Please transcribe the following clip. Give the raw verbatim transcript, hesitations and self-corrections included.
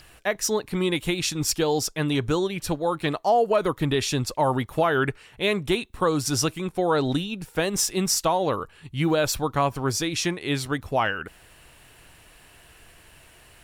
Excellent communication skills and the ability to work in all weather conditions are required, and GatePros is looking for a lead fence installer. U S work authorization is required.